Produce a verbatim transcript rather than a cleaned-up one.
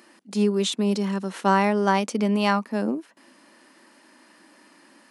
Do you wish me to have a fire lighted in the alcove?